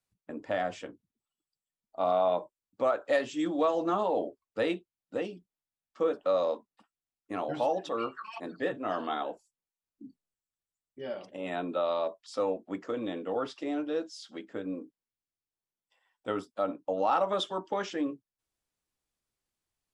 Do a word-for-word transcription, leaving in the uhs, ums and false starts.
and passion. Uh, but as you well know, they they put a you know halter and bit in our mouth. Yeah. And uh, so we couldn't endorse candidates. We couldn't. There was a, a lot of us were pushing